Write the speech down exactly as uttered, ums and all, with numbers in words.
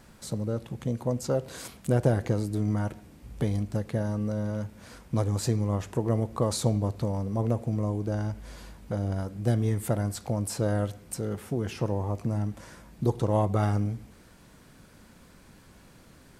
A Modern Talking koncert, de hát elkezdünk már pénteken nagyon színvonalas programokkal, szombaton Magna Cum Laude, Demjén Ferenc koncert, fú, és sorolhatnám, doktor Albán,